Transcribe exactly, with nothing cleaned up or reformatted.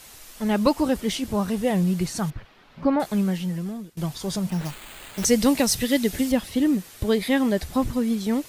On a beaucoup réfléchi pour arriver à une idée simple. Comment on imagine le monde dans soixante-quinze ans? On s'est donc inspiré de plusieurs films pour écrire notre propre vision